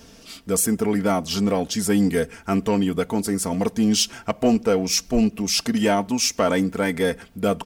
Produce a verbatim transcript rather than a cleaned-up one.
Da Centralidade General de Chizainga, António da Conceição Martins aponta os pontos criados para a entrega da